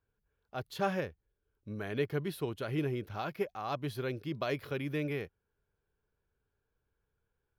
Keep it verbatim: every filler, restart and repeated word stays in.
اچھا ہے! میں نے کبھی سوچا ہی نہیں تھا کہ آپ اس رنگ کی بائیک خریدیں گے۔